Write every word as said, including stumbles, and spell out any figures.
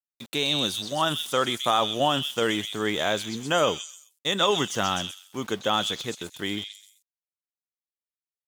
The game was one thirty-five one thirty-three. As we know, in overtime, Luka Doncic hit the three